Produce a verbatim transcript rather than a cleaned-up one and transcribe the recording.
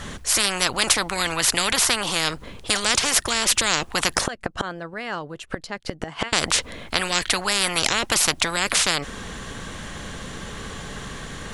Seeing that Winterbourne was noticing him, he let his glass drop with a click upon the rail which protected the hedge, and walked away in the opposite direction.